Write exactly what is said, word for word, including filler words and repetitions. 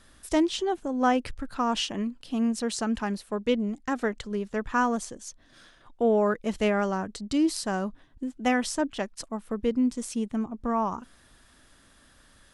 Extension of the like precaution, kings are sometimes forbidden ever to leave their palaces, or, if they are allowed to do so, their subjects are forbidden to see them abroad.